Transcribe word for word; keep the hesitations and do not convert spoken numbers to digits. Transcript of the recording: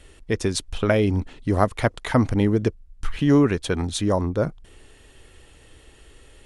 It is plain you have kept company with the Puritans yonder."